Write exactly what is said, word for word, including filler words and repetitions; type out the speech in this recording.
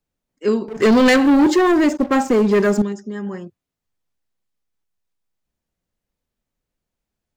Eu, eu não lembro a última vez que eu passei o Dia das Mães com minha mãe.